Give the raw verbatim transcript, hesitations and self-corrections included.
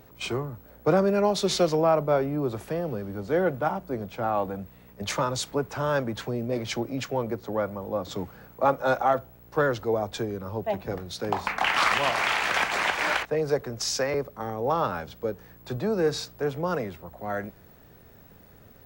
Sure. But, I mean, it also says a lot about you as a family because they're adopting a child and, and trying to split time between making sure each one gets the right amount of love. So um, uh, our prayers go out to you, and I hope Thank that Kevin stays well. Things that can save our lives. But to do this, there's money is required.